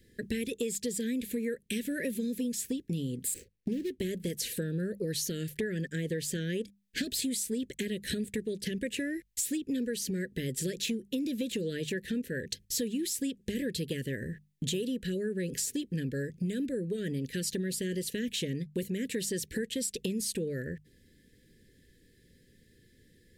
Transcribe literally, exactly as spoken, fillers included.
Our bed is designed for your ever-evolving sleep needs. Need a bed that's firmer or softer on either side? Helps you sleep at a comfortable temperature? Sleep Number Smart Beds let you individualize your comfort, so you sleep better together. J D Power ranks Sleep Number number one in customer satisfaction with mattresses purchased in-store.